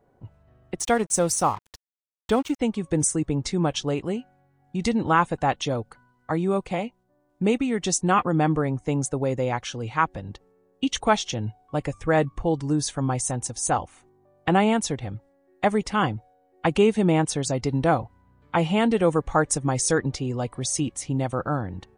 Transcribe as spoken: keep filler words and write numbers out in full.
It started so soft. Don't you think you've been sleeping too much lately? You didn't laugh at that joke. Are you okay? Maybe you're just not remembering things the way they actually happened. Each question, like a thread pulled loose from my sense of self. And I answered him. Every time. I gave him answers I didn't owe. I handed over parts of my certainty like receipts he never earned.